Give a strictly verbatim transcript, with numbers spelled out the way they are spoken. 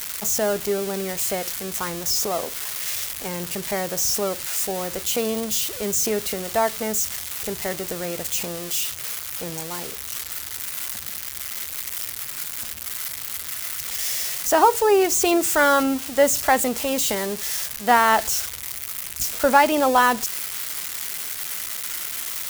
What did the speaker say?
Also do a linear fit and find the slope, and compare the slope for the change in C O two in the darkness compared to the rate of change in the light. So hopefully you've seen from this presentation that providing a lab